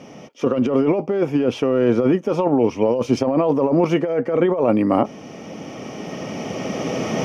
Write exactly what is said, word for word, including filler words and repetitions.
Soc en Jordi López i això és Addictes al Blues, la dosi setmanal de la música que arriba a l'ànima.